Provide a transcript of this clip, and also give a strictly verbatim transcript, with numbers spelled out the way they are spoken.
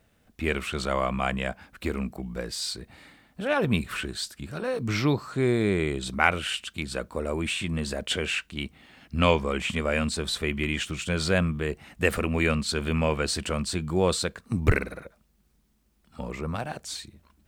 Pierwsze załamania w kierunku Bessy. Żal mi ich wszystkich, ale brzuchy, zmarszczki, zakolałysiny, zaczeszki, nowe, olśniewające w swej bieli sztuczne zęby, deformujące wymowę syczących głosek. Brrr. Może ma rację.